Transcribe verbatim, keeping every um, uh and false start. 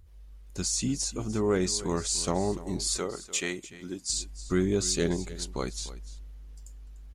The seeds of the race were sown in Sir J. Blitz's previous sailing exploits.